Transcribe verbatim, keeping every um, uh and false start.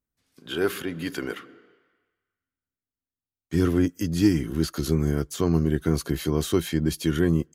Джеффри Гиттемер. Первые идеи, высказанные отцом американской философии достижений